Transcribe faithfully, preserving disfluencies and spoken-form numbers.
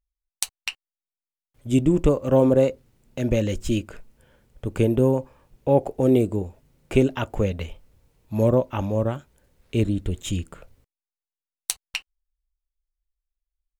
Ji duto romre e mbele chik, to kendo ok onego kel akwede moro amora e rito chik.